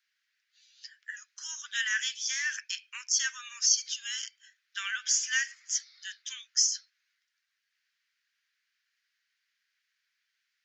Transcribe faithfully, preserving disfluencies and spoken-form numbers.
Le cours de la rivière est entièrement situé dans l'oblast de Tomsk.